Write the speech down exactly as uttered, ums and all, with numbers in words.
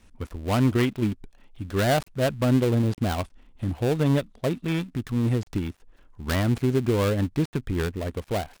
With one great leap he grasped that bundle in his mouth, and holding it lightly between his teeth, ran through the door and disappeared like a flash.